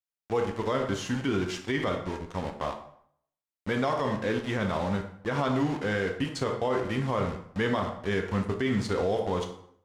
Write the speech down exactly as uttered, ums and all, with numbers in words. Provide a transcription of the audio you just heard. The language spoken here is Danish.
hvor de berømte syltede Spreewaldgurken kommer fra. Men nok om alle de her navne. Jeg har nu øh, Victor Brøg Lindholm med mig øh, på en forbindelse over vores